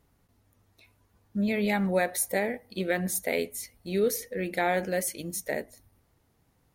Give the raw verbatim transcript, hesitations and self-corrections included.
Merriam-Webster even states "use regardless" instead.